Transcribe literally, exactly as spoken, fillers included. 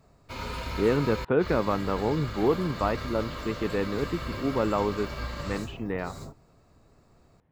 Während der Völkerwanderung wurden weite Landstriche der nördlichen Oberlausitz menschenleer.